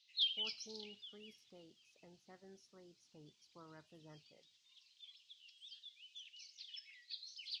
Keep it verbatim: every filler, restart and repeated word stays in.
Fourteen free states and seven slave states were represented.